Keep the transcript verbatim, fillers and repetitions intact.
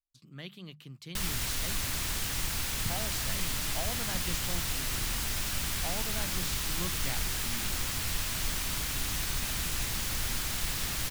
making a continuing statement. Paul's saying, all that I just told you, all that I just looked at with you,